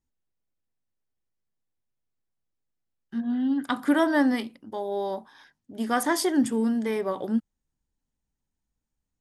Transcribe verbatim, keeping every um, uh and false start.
음, 아, 그러면은, 뭐, 네가 사실은 좋은데, 막